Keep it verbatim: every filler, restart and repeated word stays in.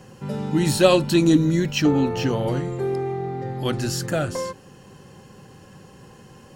resulting in mutual joy or disgust.